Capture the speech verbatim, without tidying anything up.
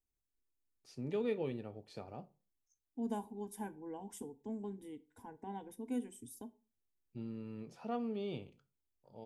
진격의 거인이라고 혹시 알아? 어, 나 그거 잘 몰라. 혹시 어떤 건지 간단하게 소개해 줄 수 있어? 음, 사람이